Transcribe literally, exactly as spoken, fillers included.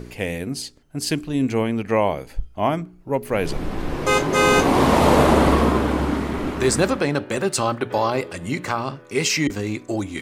cans, and simply enjoying the drive. I'm Rob Fraser. There's never been a better time to buy a new car, S U V or ute.